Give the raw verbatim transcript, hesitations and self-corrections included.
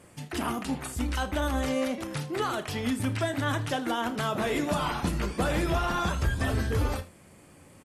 चाबुक सी अदाएं, ना चीज पे ना चलाना, भाई वाह भाई वाह।